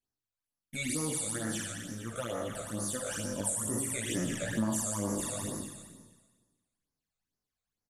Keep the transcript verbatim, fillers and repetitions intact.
He also mentioned in regard to construction of fortifications at Massa Road.